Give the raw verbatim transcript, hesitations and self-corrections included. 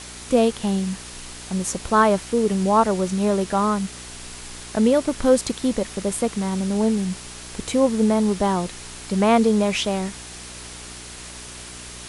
Day came, and the supply of food and water was nearly gone. Emil proposed to keep it for the sick man and the women, but two of the men rebelled, demanding their share.